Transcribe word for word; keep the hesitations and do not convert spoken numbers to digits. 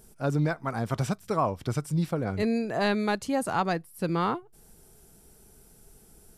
Also merkt man einfach, das hat's drauf, das hat sie nie verlernt. In äh, Matthias Arbeitszimmer